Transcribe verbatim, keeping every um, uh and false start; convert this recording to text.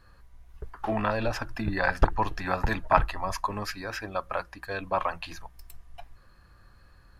Una de las actividades deportivas del parque más conocidas en la práctica del barranquismo.